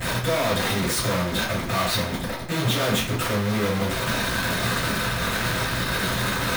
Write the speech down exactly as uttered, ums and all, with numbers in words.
God, he exclaimed at parting, be judge between you and me.